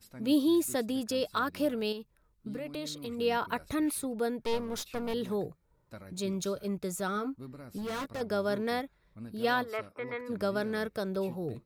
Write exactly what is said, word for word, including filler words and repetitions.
वीहीं सदी जे आख़िर में ब्रिटिश इंडिया अठनि सूबनि ते मुश्तमिल हो, जिन जो इंतिज़ामु या त गवर्नर या लेफ्टिनेंट गवर्नर कंदो हो।